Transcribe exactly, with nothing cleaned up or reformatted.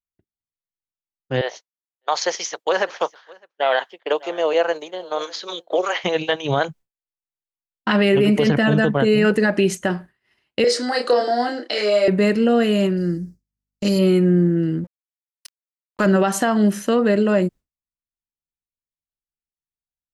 Pues, no sé si se puede, pero la verdad es que creo que me voy a rendir, no, no se me ocurre el animal. A ver, voy Creo a que puede ser intentar punto para darte ti. otra pista. Es muy común eh, verlo en, en... Cuando vas a un zoo, verlo en...